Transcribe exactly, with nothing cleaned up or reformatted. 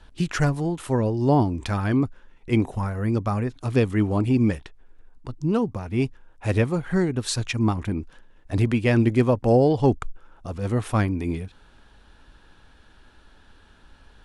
He traveled for a long time, inquiring about it of everyone he met, but nobody had ever heard of such a mountain, and he began to give up all hope of ever finding it.